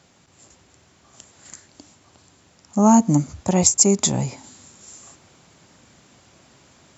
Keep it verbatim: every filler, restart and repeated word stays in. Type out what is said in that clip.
ладно прости джой